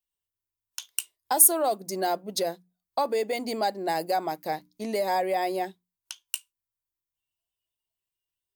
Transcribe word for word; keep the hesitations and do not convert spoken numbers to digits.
Aso Rock dị n'Abuja, ọ bụ ebe ndị mmadụ na-aga maka ilegharị anya.